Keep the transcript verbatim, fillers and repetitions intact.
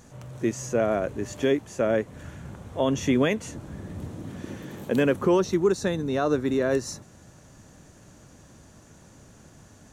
this uh, this Jeep. So on she went. And then of course you would have seen in the other videos,